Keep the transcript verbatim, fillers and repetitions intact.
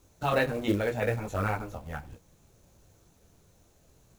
เข้าได้ทั้งยิมแล้วก็ใช้ได้ทั้งซาวน่าทั้งสองอย่าง